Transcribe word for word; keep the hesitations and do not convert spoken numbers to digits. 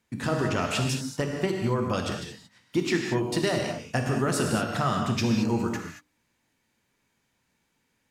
Coverage options that fit your budget. Get your quote today at Progressive dot com to join the over